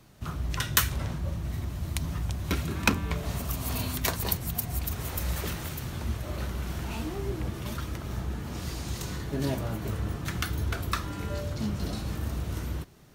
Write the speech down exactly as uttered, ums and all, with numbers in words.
Cái này vào